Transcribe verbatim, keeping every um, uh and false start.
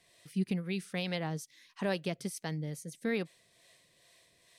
If you can reframe it as, how do I get to spend this? It's very